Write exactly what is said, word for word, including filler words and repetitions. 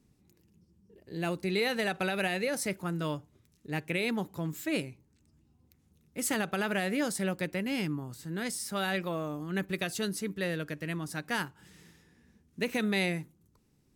La utilidad de la palabra de Dios es cuando la creemos con fe. Esa es la palabra de Dios, es lo que tenemos. No es algo, una explicación simple de lo que tenemos acá. Déjenme